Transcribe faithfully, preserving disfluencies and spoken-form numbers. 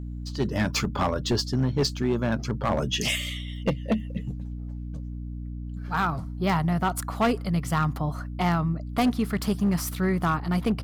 anthropologist in the history of anthropology. Wow. Yeah, no, that's quite an example. Um, thank you for taking us through that. And I think